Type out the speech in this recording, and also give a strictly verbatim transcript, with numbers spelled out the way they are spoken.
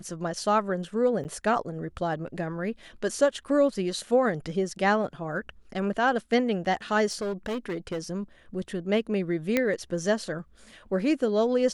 of my sovereign's rule in Scotland," replied Montgomery, "but such cruelty is foreign to his gallant heart, and without offending that high-souled patriotism which would make me revere its possessor, were he the lowliest